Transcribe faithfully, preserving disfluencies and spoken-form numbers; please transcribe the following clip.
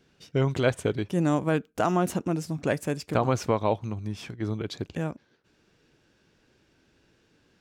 Ja, und gleichzeitig. Genau, weil damals hat man das noch gleichzeitig gemacht. Damals war Rauchen noch nicht gesundheitsschädlich. Ja.